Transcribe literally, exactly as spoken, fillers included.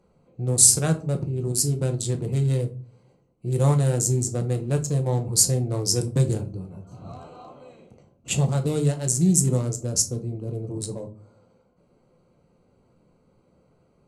نصرت و پیروزی بر جبهه ایران عزیز و ملت امام حسین نازل بگرداند. شهدای عزیزی را از دست دادیم در این روزها.